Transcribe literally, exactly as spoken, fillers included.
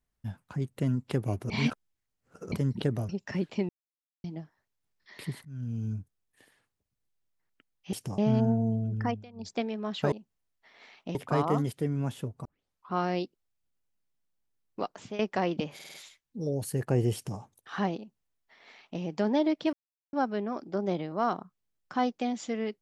回転ケバブ。回転ケバブ。回転みたいな。うん。えー、回転にしてみましょう。はい、えー、回転にしてみましょうか。はい。わ、正解です。おー、正解でした。はい。えー、ドネルケバブのドネルは回転する